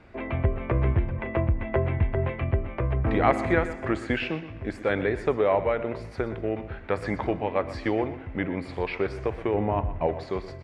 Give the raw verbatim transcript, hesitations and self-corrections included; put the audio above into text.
Die Askias Precision ist ein Laserbearbeitungszentrum, das in Kooperation mit unserer Schwesterfirma Auxos